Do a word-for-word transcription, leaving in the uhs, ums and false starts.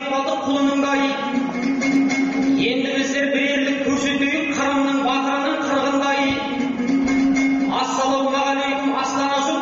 Батыр құлыныңдай. Енді біздер бірерлік көрсетейін қырымның батырының қырғындай. Ассалаумағалейкум астана